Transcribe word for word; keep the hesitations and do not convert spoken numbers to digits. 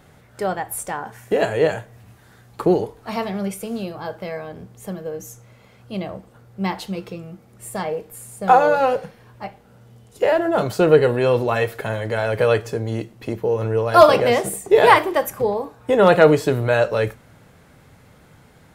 do all that stuff. Yeah, yeah. Cool. I haven't really seen you out there on some of those, you know, matchmaking sites. So uh, I, yeah, I don't know. I'm sort of like a real life kind of guy. Like I like to meet people in real life. Oh, like this? Yeah. yeah, I think that's cool. You know, like how we sort of met like